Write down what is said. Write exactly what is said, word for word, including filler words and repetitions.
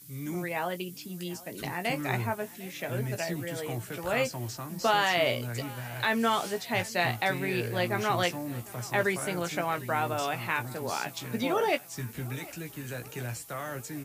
reality T V fanatic. I have a few shows that I really enjoy, but I'm not the type that every, like, I'm not like every single show on Bravo I have to watch. But you know what I...